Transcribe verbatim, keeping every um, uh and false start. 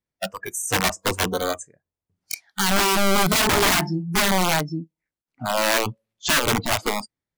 na to, keď som vás pozval do relácie. Ale veľmi radi, veľmi radi. Čo robíte na Slovensku?